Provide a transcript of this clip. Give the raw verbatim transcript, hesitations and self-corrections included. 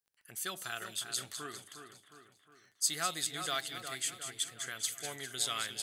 and fill patterns is improved. See how these new documentation tools can transform your designs